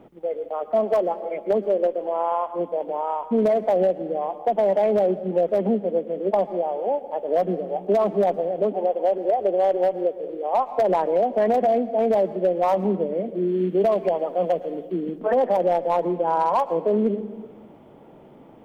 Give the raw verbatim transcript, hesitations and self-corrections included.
ဒီဘက်ကကန့်ကွက်လာတဲ့လုံးစုံလုံးသမားဒီပေါ်မှာဒီလိုက်ဆောင်ရွက်ပြီးတော့သက်ဆိုင်တိုင်းတိုင်းကြီးနဲ့တိုက်မှုဆိုတဲ့ဒီလောက်ဆရာကိုအဲသဘောတူတယ်ပေါ့ဒီလောက်ဆရာဆိုရင်အလုံးစုံသဘောတူတယ်အလုံးစုံသဘောတူရဆိုပြီးတော့ဆက်လာတယ်ဆန်တဲ့တိုင်းတိုင်းတိုင်းကြီးနဲ့ငါးခုဆိုရင်ဒီဒီလောက်ဆရာမှာကန့်ကွက်ခြင်းမရှိဘူးဆိုတဲ့အခါကျဒါဒီဒါဟိုတနည်း